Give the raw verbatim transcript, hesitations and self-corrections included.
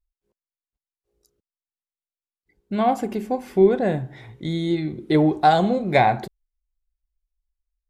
Nossa, que fofura! E eu amo gato.